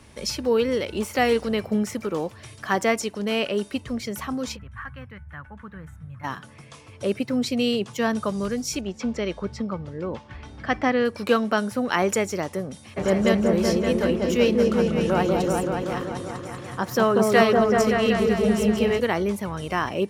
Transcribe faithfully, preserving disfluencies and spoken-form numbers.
십오일 이스라엘군의 공습으로 가자 지구내 에이피통신 사무실이 파괴됐다고 보도했습니다. 에이피통신이 입주한 건물은 십이층짜리 고층 건물로 카타르 국영방송 알자지라 등 몇몇 외신이 더 입주해 있는 건물로 알려졌습니다. 앞서 이스라엘군 측이 미리 공습 계획을 알린 상황이라 에이피